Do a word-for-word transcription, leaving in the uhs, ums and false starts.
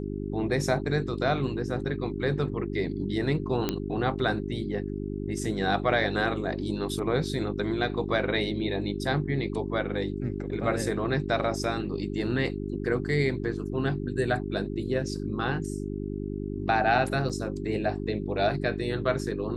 Un desastre total, un desastre completo porque vienen con una plantilla diseñada para ganarla y no solo eso, sino también la Copa del Rey. Y mira, ni Champions ni Copa del Rey. Mm, El Copa de... Barcelona está arrasando y tiene, creo que empezó con una de las plantillas más baratas, o sea, de las temporadas que ha tenido el Barcelona.